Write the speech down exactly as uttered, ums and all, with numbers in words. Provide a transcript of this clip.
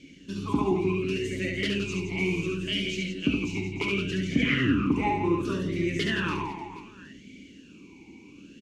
Oh, it's the ancient angels, ancient, ancient angels, yeah. That will come here now.